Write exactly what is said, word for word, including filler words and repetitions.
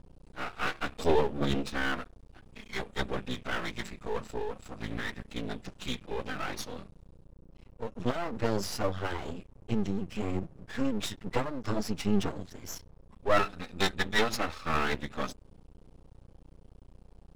uh, a cold winter, it, it would be very difficult for, for the United Kingdom to keep order ISIL. Were bills so high in the U K? Could government policy change all of this? Well, the, the bills are high because